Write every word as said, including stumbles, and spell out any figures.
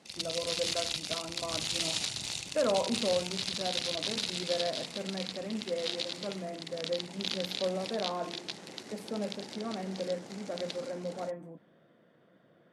il lavoro della vita, immagino, però i soldi ci servono per vivere e per mettere in piedi eventualmente dei business collaterali che sono effettivamente le attività che vorremmo fare in futuro.